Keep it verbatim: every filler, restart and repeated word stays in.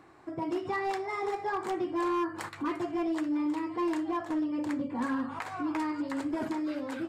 தண்டிச்சா எல்லாருக்கும் பிடிக்கும் மாட்டுக்கறி இல்லைன்னாக்கா எங்க பிள்ளைங்க தண்டிக்கும் இதான் நீ எந்த சொல்லி